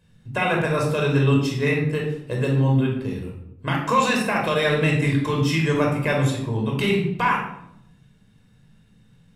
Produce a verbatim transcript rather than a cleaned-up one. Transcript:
Tale per la storia dell'Occidente e del mondo intero. Ma cosa è stato realmente il Concilio Vaticano secondo? Che impatto